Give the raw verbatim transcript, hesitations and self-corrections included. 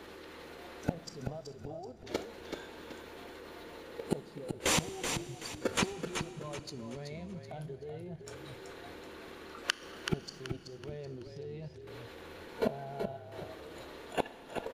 That's the motherboard. It's got four gigabytes of RAM under there. Let's see if the RAM is there. Uh,